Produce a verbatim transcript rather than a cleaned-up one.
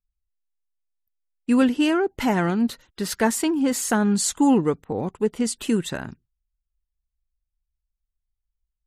You will hear a parent discussing his son's school report with his tutor.